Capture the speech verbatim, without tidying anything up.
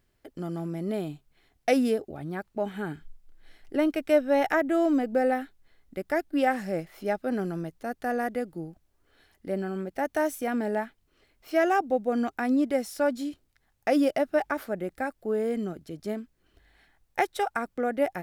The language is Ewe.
nɔnɔme nɛ eye wòanyakpɔ hã. Le ŋkeke ʋɛ aɖewo megbe la, ɖekakpuia he fia ƒe nɔnɔmetata la ɖe go. Le nɔnɔmetata sia me la, fia la bɔbɔ nɔ anyi ɖe sɔ dzi eye eƒe afɔ ɖeka koe nɔ dzedzem. Etsɔ akplɔ ɖe